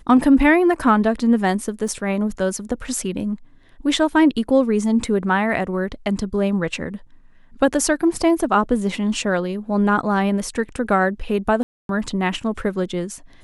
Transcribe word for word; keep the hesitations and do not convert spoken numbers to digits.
On comparing the conduct and events of this reign with those of the preceding, we shall find equal reason to admire Edward and to blame Richard. But the circumstance of opposition surely will not lie in the strict regard paid by the former to national privileges,